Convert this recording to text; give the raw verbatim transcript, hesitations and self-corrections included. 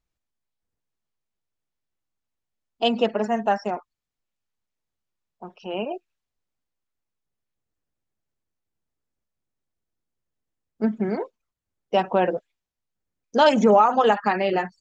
¿En qué presentación? Ok, ujú, de acuerdo. No, y yo amo la canela.